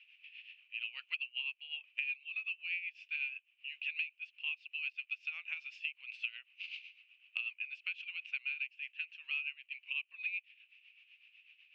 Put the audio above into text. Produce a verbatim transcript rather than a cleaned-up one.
you know, work with a wobble. And one of the ways that you can make this possible is if the sound has a sequencer, um, and especially with cymatics, they tend to route everything properly.